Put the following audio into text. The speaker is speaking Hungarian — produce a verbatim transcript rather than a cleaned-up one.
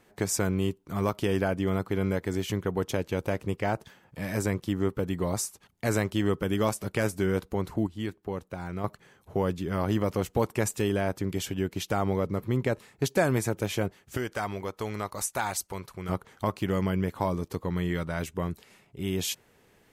köszönni a Laki egy Rádiónak, hogy rendelkezésünkre bocsátja a technikát, ezen kívül pedig azt, ezen kívül pedig azt a kezdő öt pont hu hírportálnak, hogy a hivatalos podcastjai lehetünk, és hogy ők is támogatnak minket, és természetesen főtámogatónknak, a stars pont hu-nak, akiről majd még hallottok a mai adásban. És